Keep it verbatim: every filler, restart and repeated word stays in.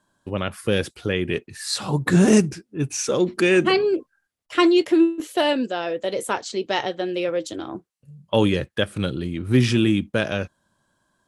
when I first played it. It's so good. It's so good. Can, can you confirm, though, that it's actually better than the original? Oh, yeah, definitely. Visually better.